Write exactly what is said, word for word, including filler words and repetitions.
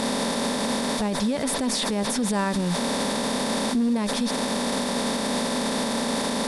Bei dir ist das schwer zu sagen. Nina kichert.